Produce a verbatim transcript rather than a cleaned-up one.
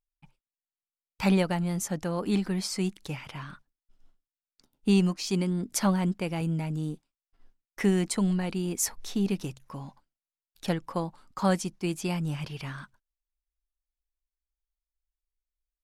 달려가면서도 읽을 수 있게 하라. 이 묵시는 정한 때가 있나니 그 종말이 속히 이르겠고 결코 거짓되지 아니하리라.